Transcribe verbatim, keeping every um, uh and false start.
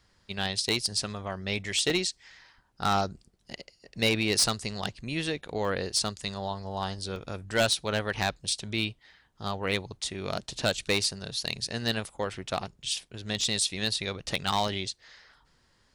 United States in some of our major cities. Uh, maybe it's something like music, or it's something along the lines of, of dress, whatever it happens to be. Uh, we're able to uh, to touch base in those things. And then, of course, we talked, just was mentioning this a few minutes ago, but technologies.